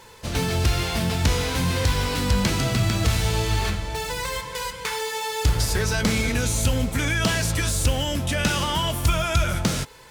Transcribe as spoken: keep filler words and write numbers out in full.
Ses amis ne sont plus